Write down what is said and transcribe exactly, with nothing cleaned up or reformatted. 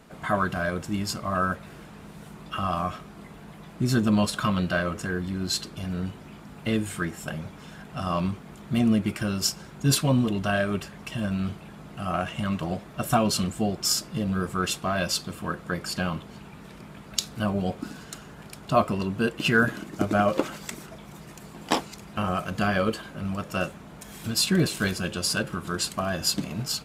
power diodes. These are uh, these are the most common diodes that are used in everything, um, mainly because this one little diode can uh, handle a thousand volts in reverse bias before it breaks down. Now we'll talk a little bit here about uh, a diode and what that mysterious phrase I just said, reverse bias, means.